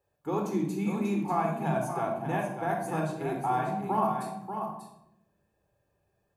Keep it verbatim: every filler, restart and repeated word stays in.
Go to tupodcast dot net backslash AI prompt.